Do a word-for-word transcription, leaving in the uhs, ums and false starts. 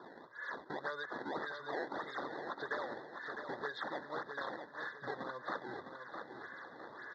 We know that, we know that today, today, there's been working on the Mount